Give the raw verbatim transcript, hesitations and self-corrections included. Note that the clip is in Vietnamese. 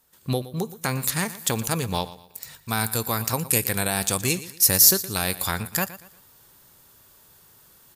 Một mức tăng khác trong tháng mười một mà cơ quan thống kê Canada cho biết sẽ xích lại khoảng cách